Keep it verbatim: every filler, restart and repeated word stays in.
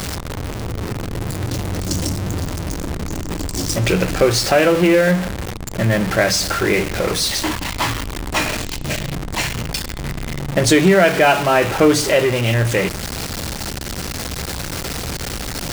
Enter the post title here, and then press Create Post. And so here I've got my post editing interface.